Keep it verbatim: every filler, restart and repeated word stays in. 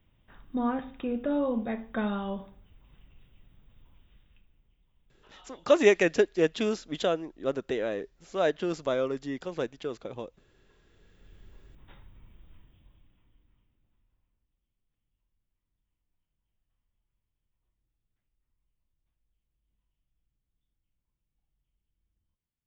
Mosquito background. So, cause you can, ch- you can choose which one you want to take, right? So I choose biology, cause my teacher was quite hot.